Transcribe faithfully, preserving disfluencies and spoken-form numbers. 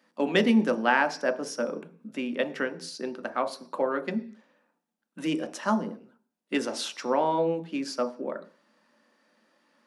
Omitting the last episode, the entrance into the House of Corrigan, the Italian is a strong piece of work.